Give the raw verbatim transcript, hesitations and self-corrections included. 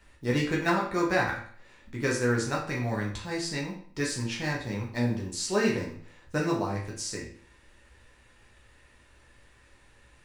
Yet he could not go back, because there is nothing more enticing, disenchanting, and enslaving than the life at sea.